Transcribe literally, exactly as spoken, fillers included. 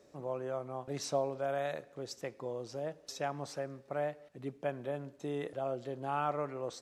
vogliono risolvere queste cose. Siamo sempre dipendenti dal denaro dello Stato.